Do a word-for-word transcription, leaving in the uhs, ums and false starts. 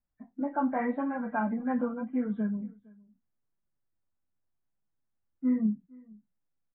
मैं कंपैरिजन में बता रही हूँ, मैं दोनों की यूजर हूँ। हम्म।